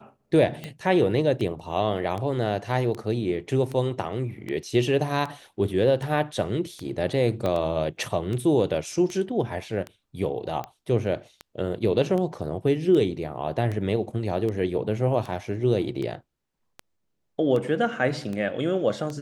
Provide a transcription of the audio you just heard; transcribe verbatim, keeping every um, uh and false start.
对，它有那个顶棚，然后呢，它又可以遮风挡雨。其实它，我觉得它整体的这个乘坐的舒适度还是有的。就是，嗯，有的时候可能会热一点啊，但是没有空调，就是有的时候还是热一点。我觉得还行哎，因为我上次